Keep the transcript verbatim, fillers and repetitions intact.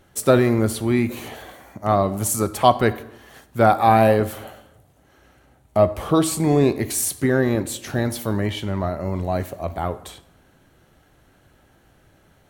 Studying this week, uh, this is a topic that I've uh, personally experienced transformation in my own life about.